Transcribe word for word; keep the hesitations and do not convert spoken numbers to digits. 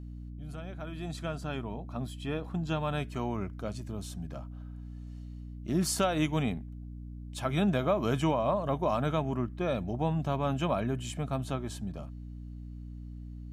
윤상의 가려진 시간 사이로 강수지의 혼자만의 겨울까지 들었습니다. 일사이구 님, 자기는 내가 왜 좋아? 라고 아내가 물을 때 모범 답안 좀 알려주시면 감사하겠습니다.